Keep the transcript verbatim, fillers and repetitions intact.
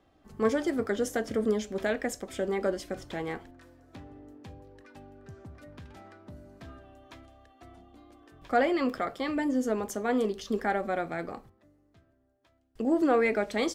Możecie wykorzystać również butelkę z poprzedniego doświadczenia. Kolejnym krokiem będzie zamocowanie licznika rowerowego. Główną jego część